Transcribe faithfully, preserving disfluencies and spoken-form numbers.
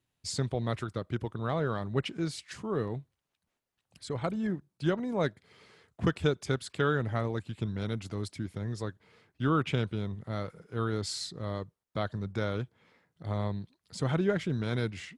simple metric that people can rally around, which is true. So how do you, do you have any like quick hit tips, Carrie, on how like you can manage those two things? Like you were a champion at Arius uh, back in the day. Um, so how do you actually manage